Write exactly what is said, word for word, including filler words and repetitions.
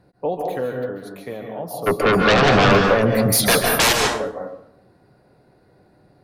Both characters can also... So program mode and construct.